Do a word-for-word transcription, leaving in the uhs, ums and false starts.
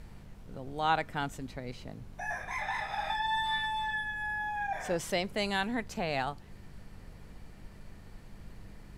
with a lot of concentration. So same thing on her tail.